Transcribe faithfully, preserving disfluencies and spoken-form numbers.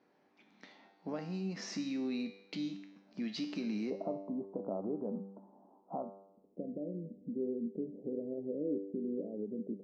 वहीं सी you E T U जी के लिए अब तीस तक आवेदन, अब कंबाइन जो इंट्रेंस हो रहा है उसके लिए आवेदन